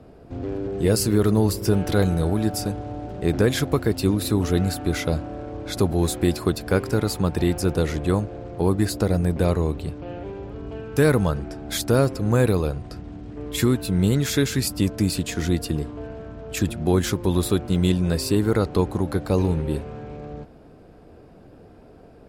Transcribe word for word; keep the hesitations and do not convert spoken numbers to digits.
Я свернул с центральной улицы и дальше покатился уже не спеша, чтобы успеть хоть как-то рассмотреть за дождем обе стороны дороги. Термонт, штат Мэриленд. Чуть меньше шести тысяч жителей. Чуть больше полусотни миль на север от округа Колумбия.